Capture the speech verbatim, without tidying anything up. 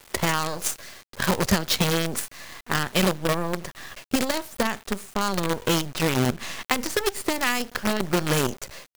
pals, without chains, uh, in a world. He left that to follow a dream. And to some extent, I could relate.